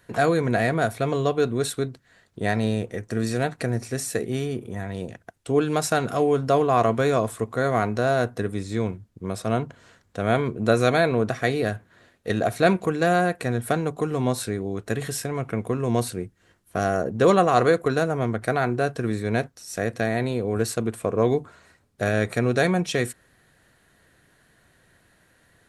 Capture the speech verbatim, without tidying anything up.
قوي من ايام افلام الابيض واسود. يعني التلفزيونات كانت لسه ايه يعني، تقول مثلا اول دولة عربية افريقية وعندها تلفزيون مثلا. تمام، ده زمان وده حقيقة. الافلام كلها كان الفن كله مصري وتاريخ السينما كان كله مصري. فالدولة العربية كلها لما ما كان عندها تلفزيونات ساعتها يعني ولسه بيتفرجوا، آه كانوا دايما شايفين